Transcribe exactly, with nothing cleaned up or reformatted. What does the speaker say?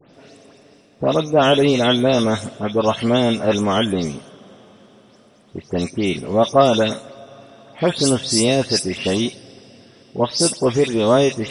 فرد عليه العلامة عبد الرحمن المعلمي في التنكيل وقال: حسن السياسة شيء، والصدق في الرواية